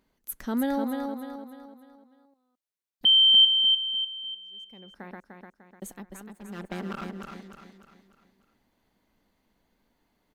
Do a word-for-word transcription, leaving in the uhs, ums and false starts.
It's coming, it's coming along. along. Just kind of crying. This episode is not a bad mom.